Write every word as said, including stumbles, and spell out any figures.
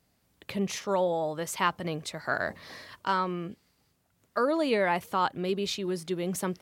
control this happening to her. Um, earlier, I thought maybe she was doing something